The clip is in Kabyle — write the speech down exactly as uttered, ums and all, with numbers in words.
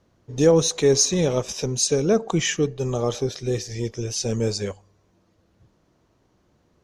Ddiɣ uskasi ɣef temsal akk icudden ɣer tutlayt deg yidles amaziɣ.